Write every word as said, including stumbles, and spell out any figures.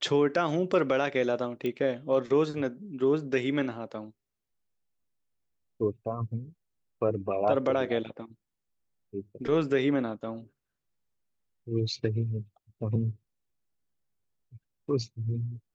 छोटा हूं पर बड़ा कहलाता हूँ, ठीक है, और रोज न, रोज दही में नहाता हूँ। छोटा हूँ पर बड़ा पर बड़ा कहलाता कहलाता हूँ। हूँ। रोज दही में नहाता हूँ। वो सही है। हूँ, वो सही है।